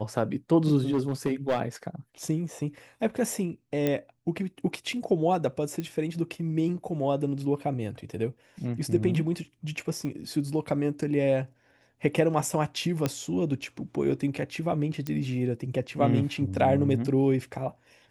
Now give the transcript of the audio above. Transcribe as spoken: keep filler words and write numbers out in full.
sabe? Todos os dias Uhum. vão ser iguais, cara. Sim, sim. É porque assim, é, o que, o que te incomoda pode ser diferente do que me incomoda no deslocamento, entendeu? Isso depende Uhum. muito de, tipo assim, se o deslocamento ele é, requer uma ação ativa sua, do tipo, pô, eu tenho que ativamente dirigir, eu tenho que ativamente entrar no Uhum. metrô e ficar lá.